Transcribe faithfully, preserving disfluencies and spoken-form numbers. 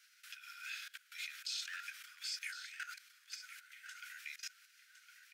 begins in the area underneath